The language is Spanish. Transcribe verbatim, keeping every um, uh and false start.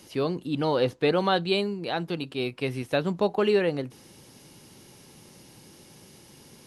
Y no, espero más bien, Anthony, que, que si estás un poco libre en el